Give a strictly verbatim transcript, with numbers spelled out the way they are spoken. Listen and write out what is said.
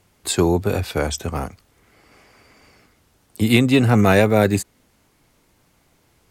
tåbe af første rang. I Indien har Mayavadi